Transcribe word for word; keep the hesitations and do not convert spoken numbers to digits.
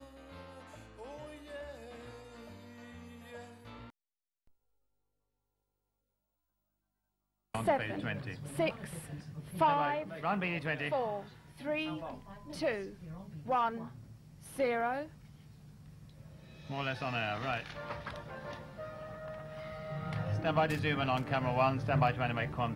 Oh yeah, yeah. Seven, twenty. Six, five, Run, B D twenty. Four, three, two, one, zero. More or less on air, right. Stand by to zoom in on camera one, stand by to animate quantum.